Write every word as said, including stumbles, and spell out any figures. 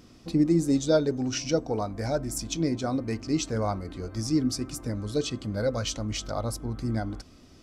T V'de izleyicilerle buluşacak olan Deha dizisi için heyecanlı bekleyiş devam ediyor. Dizi yirmi sekiz Temmuz'da çekimlere başlamıştı. Aras Bulut İynemli